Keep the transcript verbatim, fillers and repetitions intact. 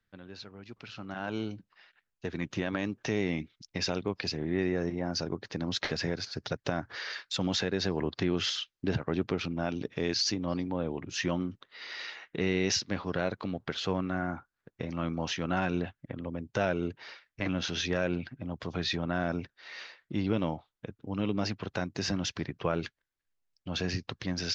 Bueno, el desarrollo personal definitivamente es algo que se vive día a día, es algo que tenemos que hacer. Se trata, somos seres evolutivos. Desarrollo personal es sinónimo de evolución, es mejorar como persona en lo emocional, en lo mental, en lo social, en lo profesional y bueno, eh, uno de los más importantes en lo espiritual. No sé si tú piensas